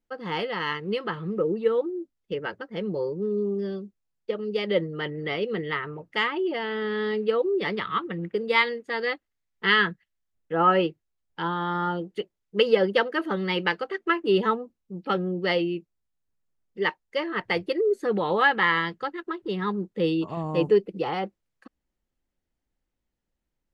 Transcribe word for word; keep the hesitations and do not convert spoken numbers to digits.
có thể là nếu bà không đủ vốn thì bà có thể mượn trong gia đình mình để mình làm một cái uh, vốn nhỏ nhỏ mình kinh doanh sao đó. À rồi uh, bây giờ trong cái phần này bà có thắc mắc gì không? Phần về lập kế hoạch tài chính sơ bộ á, bà có thắc mắc gì không? Thì ờ. thì tôi dạ